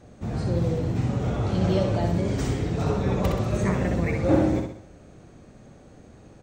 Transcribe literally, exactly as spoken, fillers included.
So இங்கே உட்காந்து சாப்பிட போகிறேன்.